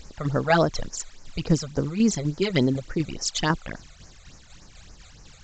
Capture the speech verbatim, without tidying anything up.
from her relatives because of the reason given in the previous chapter.